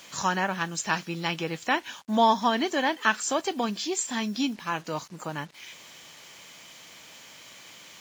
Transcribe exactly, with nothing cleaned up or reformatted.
خانه رو هنوز تحویل نگرفتن، ماهانه دارن اقساط بانکی سنگین پرداخت میکنن.